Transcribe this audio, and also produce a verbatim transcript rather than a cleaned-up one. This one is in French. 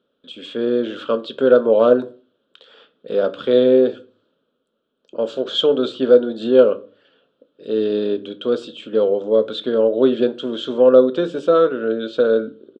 Tu fais, je ferai un petit peu la morale. Et après, en fonction de ce qu'il va nous dire, et de toi si tu les revois, parce que en gros ils viennent tout souvent là où t'es, c'est ça? Le- ça-